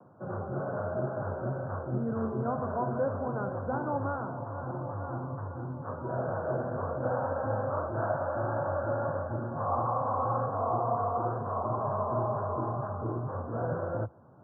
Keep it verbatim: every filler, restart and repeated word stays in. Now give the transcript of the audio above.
ایرونی ها میخوام بخونن زن و من.